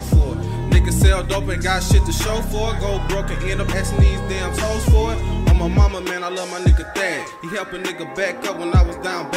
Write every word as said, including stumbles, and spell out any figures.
for. Niggas sell dope and got shit to show for it. Go broke and end up asking these damn toes for it. On my mama, man, I love my nigga Thad. He helped a nigga back up when I was down bad.